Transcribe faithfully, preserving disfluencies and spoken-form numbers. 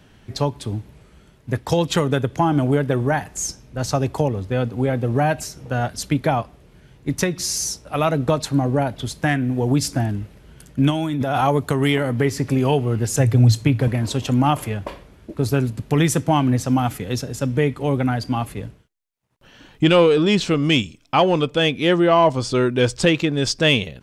talk to, the culture of the department, we are the rats. That's how they call us. They are, we are the rats that speak out. It takes a lot of guts from a rat to stand where we stand, knowing that our career are basically over the second we speak against such a mafia, because the, the police department is a mafia. It's a, it's a big organized mafia. You know, at least for me, I want to thank every officer that's taking this stand.